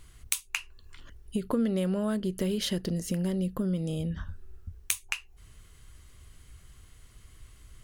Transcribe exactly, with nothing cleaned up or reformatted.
ikumi n'emwe wagitaho ishatu nizingana ikumi n'ina.